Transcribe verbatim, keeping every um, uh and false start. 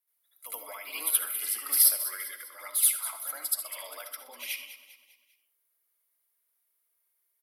The windings are physically separated around the circumference of an electrical machine.